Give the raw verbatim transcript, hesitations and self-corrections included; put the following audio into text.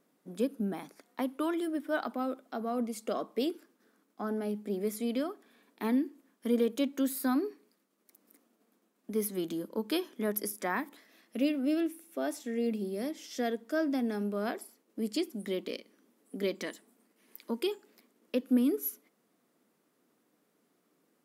Subject math. I told you before about about this topic on my previous video and related to some this video. Okay, let's start. Read. We will first read here. Circle the numbers which is greater. Greater. Okay, it means